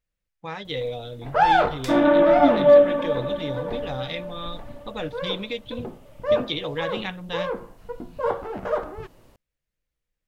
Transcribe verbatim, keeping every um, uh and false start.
khóa về uh, luyện thi thì uh, em em sắp ra trường đó, thì không biết là em uh, có phải thi mấy cái chứng chứng chỉ đầu ra tiếng Anh không ta?